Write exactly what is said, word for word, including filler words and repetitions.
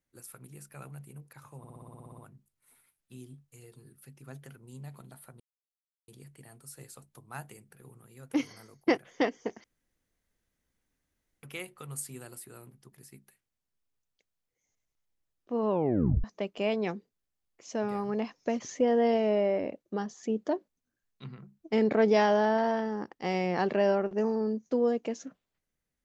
las familias cada una tiene un cajón y el festival termina con las familias tirándose esos tomates entre uno y otro, una locura. ¿Por qué es conocida la ciudad donde tú creciste? Por los tequeños. Son Ya. una especie de masita Ujú. enrollada eh, alrededor de un tubo de queso.